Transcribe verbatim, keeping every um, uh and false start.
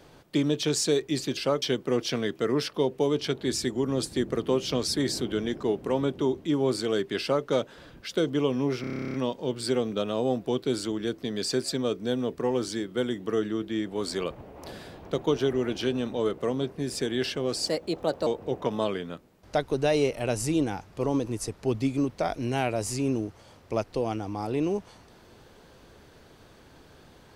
Time će se, ističe pročelnik Peruško, povećati sigurnost i protočnost svih sudionika u prometu i vozila i pješaka, što je bilo nužno obzirom da na ovom potezu u ljetnim mjesecima dnevno prolazi velik broj ljudi i vozila. Također uređenjem ove prometnice rješava se i plato oko Malina. Tako da je razina prometnice podignuta na razinu platoa na Malinu.